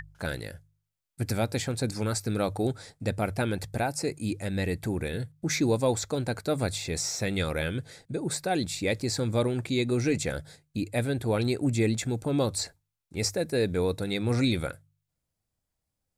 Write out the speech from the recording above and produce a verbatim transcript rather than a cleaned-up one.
W dwa tysiące dwunastym roku Departament Pracy i Emerytury usiłował skontaktować się z seniorem, by ustalić, jakie są warunki jego życia i ewentualnie udzielić mu pomocy. Niestety było to niemożliwe.